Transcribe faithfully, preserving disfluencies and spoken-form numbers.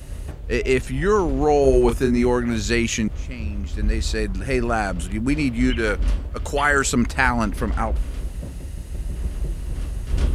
If your role within the organization changed and they said, hey, Labs, we need you to acquire some talent from out